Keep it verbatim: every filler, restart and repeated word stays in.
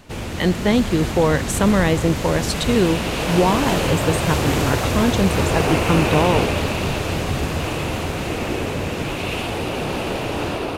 And thank you for summarizing for us, too, why is this happening? Our consciences have become dull.